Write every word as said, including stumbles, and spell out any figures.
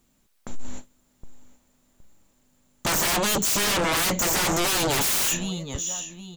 Позови Тину, это задвинешь.